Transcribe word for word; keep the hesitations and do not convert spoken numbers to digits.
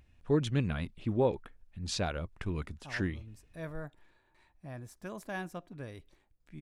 Towards midnight, he woke and sat up to look at the tree. Ever, and it still stands up today.